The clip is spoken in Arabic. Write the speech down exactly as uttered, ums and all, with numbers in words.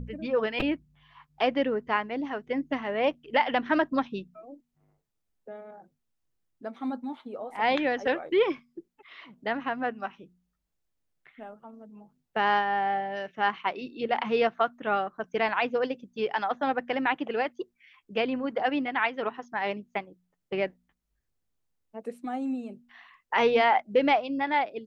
دي اغنيه قادر وتعملها وتنسى هواك. لا ده محمد محي. اه ده ده محمد محي. اه صح. ايوه ايوه ايوه. شفتي. ده محمد محي. ده محمد محي. ف... فحقيقي لا هي فتره خطيره. انا عايزه اقول لك انت، انا اصلا انا بتكلم معاكي دلوقتي جالي مود قوي ان انا عايزه اروح اسمع اغاني السند بجد. هتسمعي مين؟ هي بما ان انا